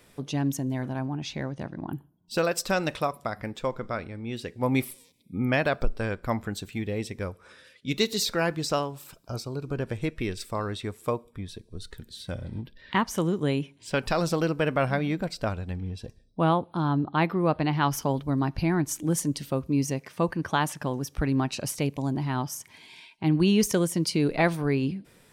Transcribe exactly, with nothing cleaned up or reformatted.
gems in there that I want to share with everyone. So let's turn the clock back and talk about your music. When we f- met up at the conference a few days ago, you did describe yourself as a little bit of a hippie as far as your folk music was concerned. Absolutely. So tell us a little bit about how you got started in music. Well, um, I grew up in a household where my parents listened to folk music. Folk and classical was pretty much a staple in the house. And we used to listen to every